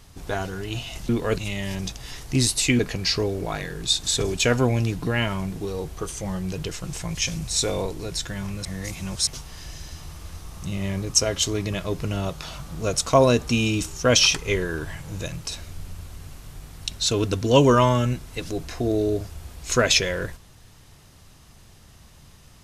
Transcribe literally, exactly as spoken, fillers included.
battery, and these two the control wires. So whichever one you ground will perform the different function. So let's ground this here, you know, and it's actually going to open up, let's call it the fresh air vent. So with the blower on, it will pull fresh air.